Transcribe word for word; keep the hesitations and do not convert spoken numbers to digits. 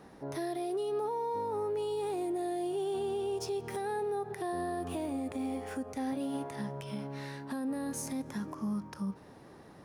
誰にも見えない時間の影で二人だけ話せたこと